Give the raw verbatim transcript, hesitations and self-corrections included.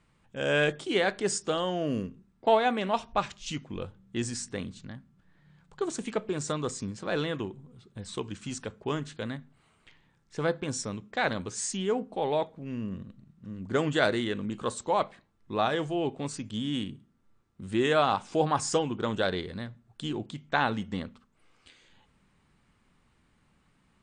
é, que é a questão, qual é a menor partícula existente, né? Porque você fica pensando assim, você vai lendo é, sobre física quântica, né? Você vai pensando, caramba, se eu coloco um, um grão de areia no microscópio, lá eu vou conseguir ver a formação do grão de areia, né? O que o que está ali dentro.